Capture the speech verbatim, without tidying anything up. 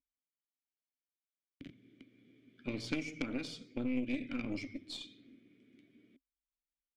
Els seus pares van morir a Auschwitz.